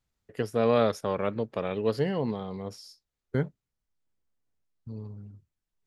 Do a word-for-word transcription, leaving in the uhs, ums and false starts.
¿Que estabas ahorrando para algo así o nada más? ¿Sí? Mm.